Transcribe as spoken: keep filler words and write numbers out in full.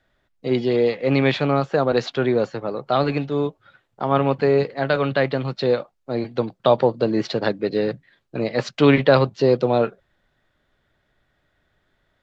এই যে অ্যানিমেশনও আছে আবার স্টোরিও আছে ভালো, তাহলে কিন্তু আমার মতে অ্যাটাক অন টাইটান হচ্ছে একদম টপ অফ দ্য লিস্টে থাকবে। যে মানে স্টোরিটা হচ্ছে তোমার